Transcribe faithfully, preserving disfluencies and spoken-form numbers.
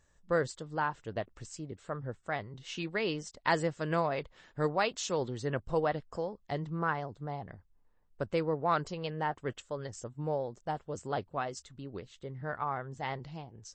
burst of laughter that proceeded from her friend, she raised, as if annoyed, her white shoulders in a poetical and mild manner. But they were wanting in that richfulness of mould that was likewise to be wished in her arms and hands.